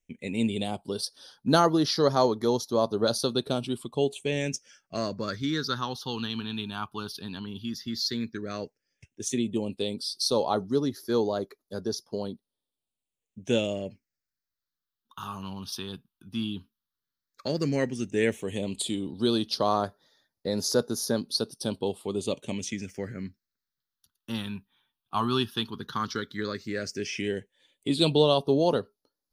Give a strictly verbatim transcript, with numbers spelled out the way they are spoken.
in Indianapolis. Not really sure how it goes throughout the rest of the country for Colts fans, uh, but he is a household name in Indianapolis, and I mean he's he's seen throughout the city doing things. So I really feel like at this point, the I don't know want to say it the all the marbles are there for him to really try and set the set the tempo for this upcoming season for him. And I really think with a contract year like he has this year, he's gonna blow it out the water.